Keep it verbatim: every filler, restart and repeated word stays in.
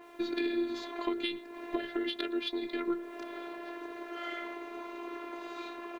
This is Cookie, my first ever snake ever.